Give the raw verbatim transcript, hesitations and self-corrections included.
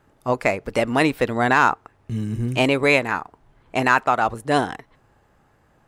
Okay, but that money finna run out. Mm-hmm. And it ran out. And I thought I was done.